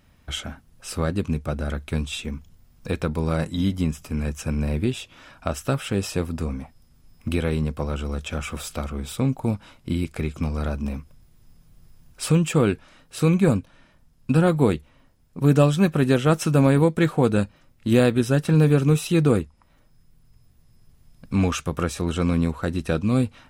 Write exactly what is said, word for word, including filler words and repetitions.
Свадебный подарок Кёнщим. Это была единственная ценная вещь, оставшаяся в доме. Героиня положила чашу в старую сумку и крикнула родным. «Сунчоль, Сунгён, дорогой, вы должны продержаться до моего прихода. Я обязательно вернусь с едой». Муж попросил жену не уходить одной,